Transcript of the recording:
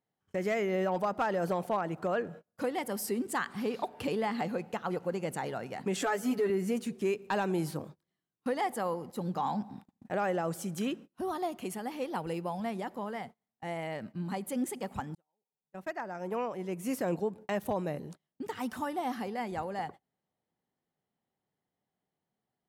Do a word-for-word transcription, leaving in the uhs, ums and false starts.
或者on va pas leurs enfants à l'école。佢咧就選擇喺屋企咧係去教育嗰啲嘅仔女嘅。Mais choisit de les éduquer à la maison。佢咧就仲講，alors il a aussi dit，佢話咧其實咧喺琉璃旺咧有一個咧誒唔係正式嘅群組。En fait à La Réunion il existe un groupe informel。咁大概咧係咧有咧